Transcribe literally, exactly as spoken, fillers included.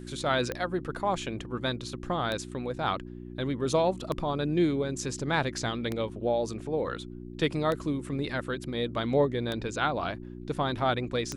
exercise every precaution to prevent a surprise from without, and we resolved upon a new and systematic sounding of walls and floors, taking our clue from the efforts made by Morgan and his ally to find hiding places